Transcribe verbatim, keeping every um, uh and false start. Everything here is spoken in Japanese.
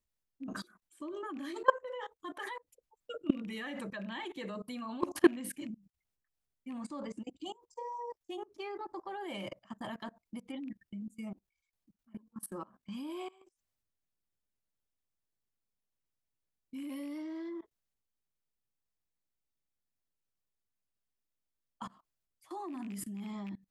なんか、そんな大学で働いてる人との出会いとかないけどって今思ったんですけど。でもそうですね、研究研究のところで働かれてるのが全然ありますわ。えー、えー、あ、そうなんですね。